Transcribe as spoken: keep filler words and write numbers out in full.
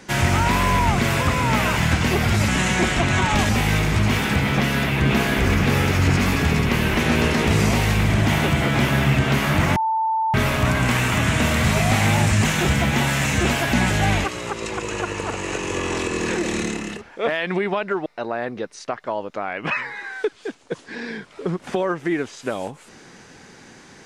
And we wonder why Elan gets stuck all the time. Four feet of snow.